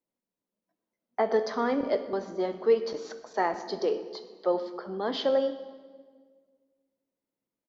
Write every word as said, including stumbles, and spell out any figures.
At the time, it was their greatest success to date, both commercially